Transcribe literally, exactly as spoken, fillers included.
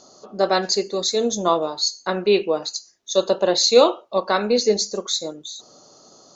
davant situacions noves, ambigües, sota pressió o canvis d'instruccions.